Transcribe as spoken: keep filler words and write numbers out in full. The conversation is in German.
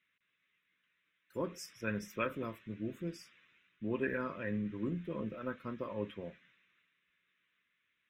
Trotz seines zweifelhaften Rufes wurde er ein berühmter und anerkannter Autor.